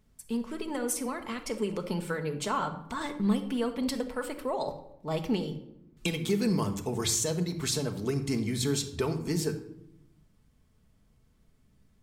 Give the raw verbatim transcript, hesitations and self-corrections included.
including those who aren't actively looking for a new job, but might be open to the perfect role, like me. In a given month, over seventy percent of LinkedIn users don't visit